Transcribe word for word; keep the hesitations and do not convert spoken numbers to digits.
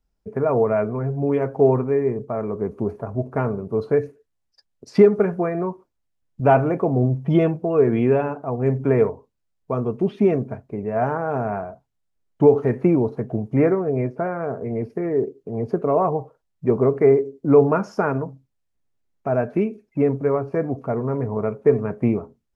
laboral no es muy acorde para lo que tú estás buscando. Entonces, siempre es bueno darle como un tiempo de vida a un empleo. Cuando tú sientas que ya tu objetivo se cumplieron en esa, en ese, en ese trabajo, yo creo que lo más sano para ti siempre va a ser buscar una mejor alternativa.